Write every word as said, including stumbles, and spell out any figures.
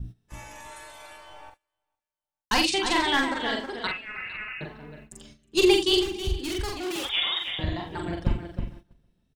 Aisha channel நண்பர்களுக்கு இன்னைக்கு இருக்கக்கூடிய நம்மளுக்கு